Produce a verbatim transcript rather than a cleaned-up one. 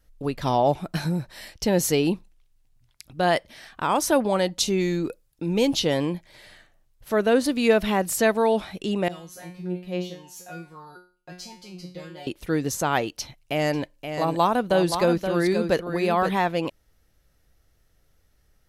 we call Tennessee. But I also wanted to mention, for those of you who have had several emails and communications over attempting to donate through the site, and, and a lot of those, lot go, of those through, go but through, we are but having